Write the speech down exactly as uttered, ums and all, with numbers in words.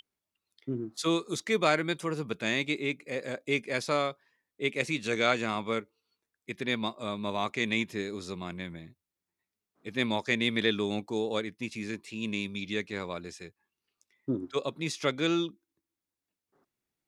हुँ, हुँ। सो उसके बारे में थोड़ा-सा बताएँ कि एक ए अ, एक ऐसा एक ऐसी जगह जहाँ पर इतने म अ, मौक़े नहीं थे उस ज़माने में, इतने मौके नहीं मिले लोगों को और इतनी चीज़ें थी नहीं मीडिया के हवाले से। हुँ, हुँ। तो अपनी स्ट्रगल